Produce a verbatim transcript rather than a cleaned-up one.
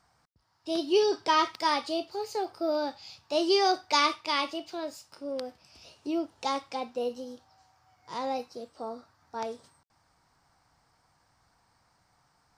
Did you gaga J so cool? Did you gaga J cool? You gaga Diddy. I like J Paul. Bye.